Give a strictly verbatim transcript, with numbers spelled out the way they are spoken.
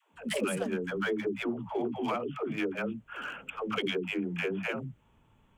Exact. Ne pregătim cu, cu vasul, să pregătim desea.